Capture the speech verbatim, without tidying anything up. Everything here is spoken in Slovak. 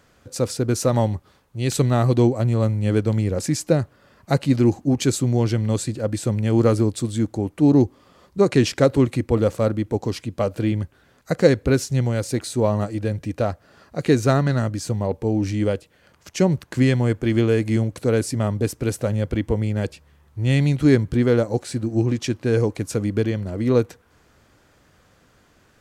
sa v sebe samom. Nie som náhodou ani len nevedomý rasista? Aký druh účesu môžem nosiť, aby som neurazil cudziu kultúru? Do akej škatulky podľa farby pokožky patrím? Aká je presne moja sexuálna identita? Aké zámená by som mal používať? V čom tkvie moje privilégium, ktoré si mám bez prestania pripomínať? Neemitujem priveľa oxidu uhličitého, keď sa vyberiem na výlet?